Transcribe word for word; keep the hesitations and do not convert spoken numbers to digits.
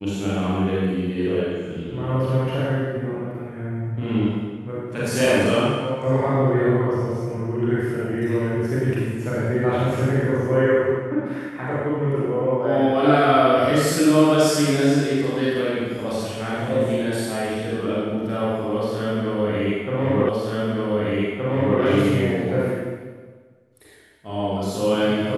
مش معمولة جديد، ايه رأيك في ال... ما اتفرجتش على حاجة جديدة عامة يعني. مم. ب- فكسان صح؟ اه بروح على اللي بيخلص اصلا وبقول لسه ليه بقى يتسكت لي سنتين عشان سنة كده صغير حاجة قمة الغرابة يعني. وانا بحس ان هو بس ينزل ايه تقضية واجب وخلاص، عشان عارف ان في بس ناس هيشتروا الالبوم بتاعه وخلاص، فاهم اللي هو ايه. كمان ما خلاص فاهم اللي هو ايه، طب ما جربش هيعيشوا يعني الموضوع. يحتفل. اه بس هو يعني